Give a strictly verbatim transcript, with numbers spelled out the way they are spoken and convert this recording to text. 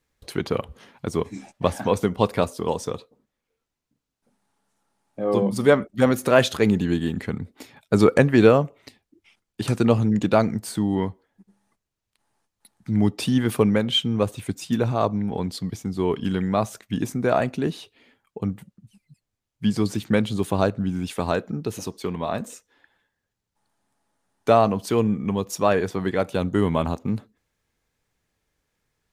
Twitter. Also, was man aus dem Podcast so raushört. So, Jo. so wir haben, wir haben jetzt drei Stränge, die wir gehen können. Also entweder, ich hatte noch einen Gedanken zu Motive von Menschen, was die für Ziele haben und so ein bisschen so Elon Musk, wie ist denn der eigentlich? Und wieso sich Menschen so verhalten, wie sie sich verhalten. Das ist Option Nummer eins. Dann Option Nummer zwei ist, weil wir gerade Jan Böhmermann hatten.